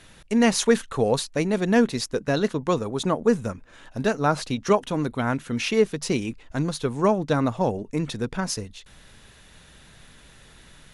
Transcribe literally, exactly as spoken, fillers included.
In their swift course, they never noticed that their little brother was not with them, and at last he dropped on the ground from sheer fatigue and must have rolled down the hole into the passage.